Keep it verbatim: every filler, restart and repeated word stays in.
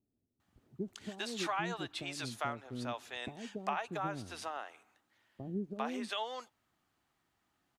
This trial that Jesus found himself in by God's design, by his own